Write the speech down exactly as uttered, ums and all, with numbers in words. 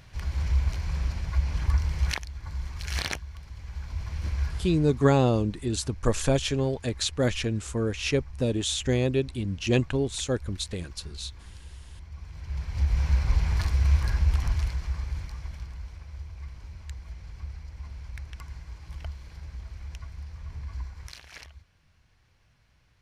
King aground is the professional expression for a ship that is stranded in gentle circumstances.